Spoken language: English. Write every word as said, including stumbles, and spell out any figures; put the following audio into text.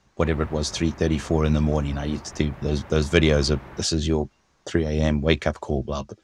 whatever it was, three thirty-four in the morning. I used to do those those videos of, this is your three a.m. wake up call, blah, blah.